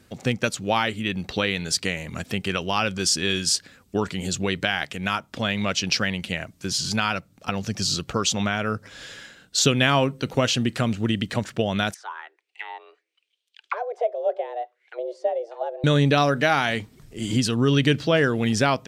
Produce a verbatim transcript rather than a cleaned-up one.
I think that's why he didn't play in this game. I think it, a lot of this is working his way back and not playing much in training camp. This is not a, I don't think this is a personal matter. So now the question becomes, would he be comfortable on that side? And I would take a look at it. I mean, you said he's an eleven million dollars guy. He's a really good player when he's out there.